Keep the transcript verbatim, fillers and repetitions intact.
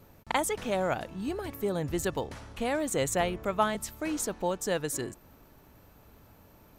As a carer, you might feel invisible. Carers S A provides free support services.